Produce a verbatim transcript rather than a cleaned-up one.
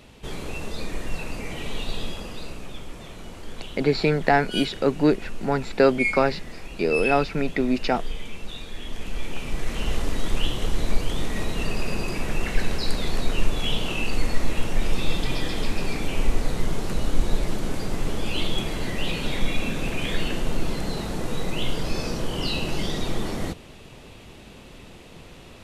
At the same time, it's a good monster because it allows me to reach up.